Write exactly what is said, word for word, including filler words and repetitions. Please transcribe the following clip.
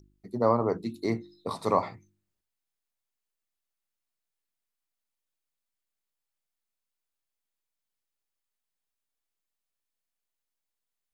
كده وانا بديك ايه اقتراحي.